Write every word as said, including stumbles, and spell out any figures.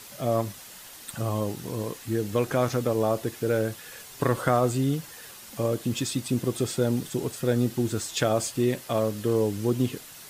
a je velká řada látek, které prochází tím čistícím procesem, jsou odstraněny pouze z části a do vodních